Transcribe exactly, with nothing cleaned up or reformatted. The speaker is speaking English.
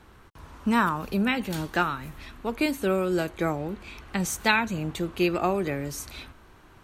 Now, imagine a guy walking through the door and starting to give orders